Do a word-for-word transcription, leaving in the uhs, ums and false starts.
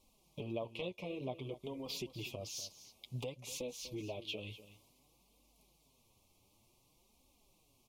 Laŭ kelkaj la loknomo signifas dek ses vilaĝoj.